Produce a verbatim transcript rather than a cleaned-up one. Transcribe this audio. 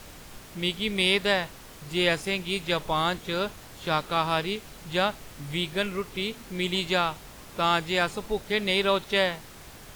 मिगी मेद ऐ जे असें गी जापान च शाकाहारी जां वीगन रुट्टी मिली जाऽ तां जे अस भुक्खे नेईं रौह्‌चै।